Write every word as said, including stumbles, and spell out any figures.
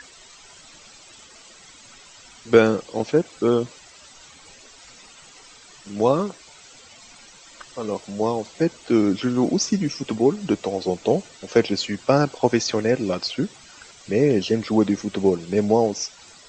Ben, en fait, euh, moi, alors moi, en fait, euh, je joue aussi du football de temps en temps. En fait, je suis pas un professionnel là-dessus, mais j'aime jouer du football. Mais moi,